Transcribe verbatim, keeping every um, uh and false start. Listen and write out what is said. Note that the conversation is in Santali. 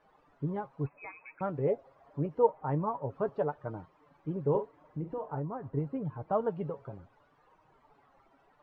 inya kusan re nito aima offer chalak kana ᱤᱧ ᱫᱚ ᱱᱤᱛᱚᱜ ᱟᱭᱢᱟ ᱰᱨᱮᱥᱤᱧ ᱦᱟᱛᱟᱣ ᱞᱟᱹᱜᱤᱫᱚᱜ ᱠᱟᱱᱟ